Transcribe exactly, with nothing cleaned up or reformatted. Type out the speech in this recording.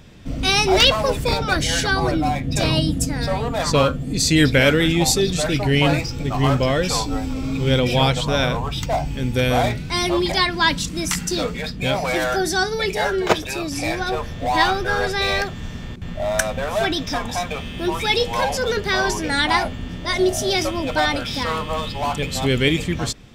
And they perform a show in the daytime. So you see your battery usage, the green, the green bars. We gotta watch that, and then. And we gotta watch this too. Yep. It goes all the way down to zero. The power goes out. Freddy comes. When Freddy comes and the power's not out, that means he has robotic power. Yep. So we have eighty-three percent.